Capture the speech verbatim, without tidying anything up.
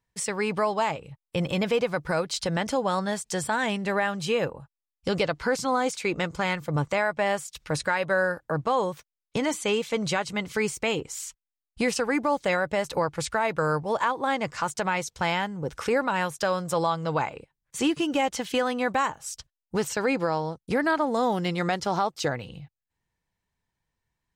Cerebral Way, an innovative approach to mental wellness designed around you. You'll get a personalized treatment plan from a therapist, prescriber, or both in a safe and judgment-free space. Your Cerebral therapist or prescriber will outline a customized plan with clear milestones along the way, so you can get to feeling your best. With Cerebral, you're not alone in your mental health journey.